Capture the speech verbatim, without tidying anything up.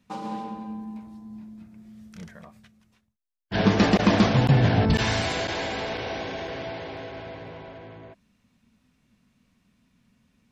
You can turn off.